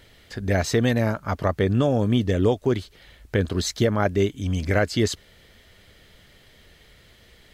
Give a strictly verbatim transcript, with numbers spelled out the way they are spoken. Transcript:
De asemenea, aproape nouă mii de locuri pentru schema de imigrație